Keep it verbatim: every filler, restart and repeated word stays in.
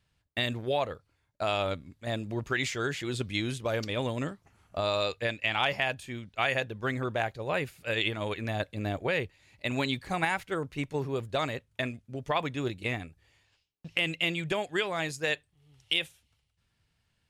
and water. Uh, and we're pretty sure she was abused by a male owner. Uh, and, and I had to I had to bring her back to life, uh, you know, in that in that way. And when you come after people who have done it, and we'll probably do it again, and and you don't realize that if